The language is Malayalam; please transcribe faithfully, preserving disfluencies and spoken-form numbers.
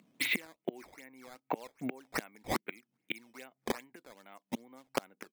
ഏഷ്യ ഓഷ്യാനിയ കോർഫ്ബോൾ ചാമ്പ്യൻഷിപ്പിൽ ഇന്ത്യ രണ്ട് തവണ മൂന്നാം സ്ഥാനത്തെത്തി.